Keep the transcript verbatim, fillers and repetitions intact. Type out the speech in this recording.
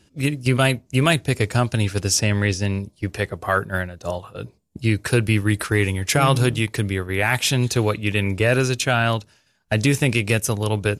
You, you might you might pick a company for the same reason you pick a partner in adulthood. You could be recreating your childhood. Mm-hmm. You could be a reaction to what you didn't get as a child. I do think it gets a little bit